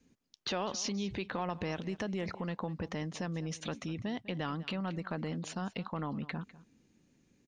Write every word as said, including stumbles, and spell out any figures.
Ciò significò la perdita di alcune competenze amministrative ed anche una decadenza economica.